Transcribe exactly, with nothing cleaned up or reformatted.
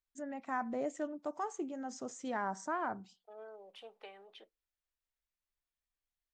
na minha cabeça, eu não tô conseguindo associar, sabe? Hum, te entendo. te-